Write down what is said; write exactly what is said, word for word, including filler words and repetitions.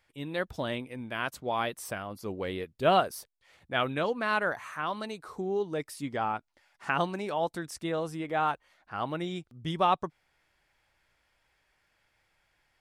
in their playing, and that's why it sounds the way it does. Now, no matter how many cool licks you got, how many altered scales you got, how many bebop